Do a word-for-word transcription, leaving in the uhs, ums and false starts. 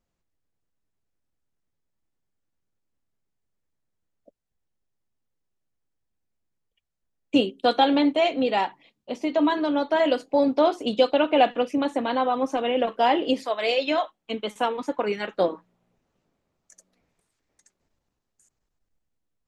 Sí, totalmente. Mira, estoy tomando nota de los puntos y yo creo que la próxima semana vamos a ver el local y sobre ello empezamos a coordinar todo.